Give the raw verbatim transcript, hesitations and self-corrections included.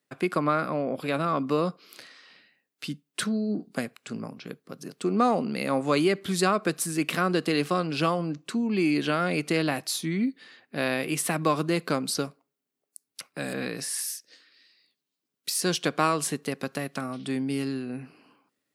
comment on regardait en bas, puis tout, ben tout le monde, je vais pas dire tout le monde, mais on voyait plusieurs petits écrans de téléphone jaunes, tous les gens étaient là-dessus euh, et s'abordaient comme ça. Euh, puis ça, je te parle, c'était peut-être en deux mille,